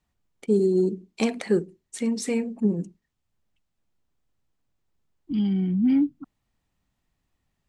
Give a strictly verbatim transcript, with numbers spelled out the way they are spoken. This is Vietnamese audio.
thì em thử xem xem. Ừ. Ừm,